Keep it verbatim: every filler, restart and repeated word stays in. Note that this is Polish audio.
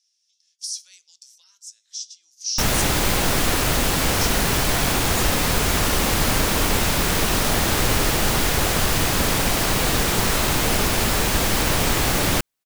W swej odwadze chrzcił